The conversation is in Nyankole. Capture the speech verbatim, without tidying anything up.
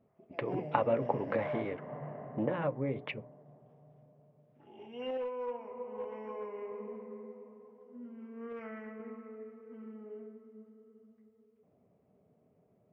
abarikuruga aheeru nahabwekyo